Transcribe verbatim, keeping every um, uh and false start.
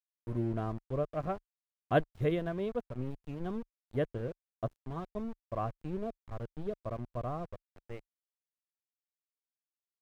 गुरूणां पुरतः अध्ययनमेव समीचीनं यत् अस्माकं प्राचीनभारतीयपरम्परा वर्तते।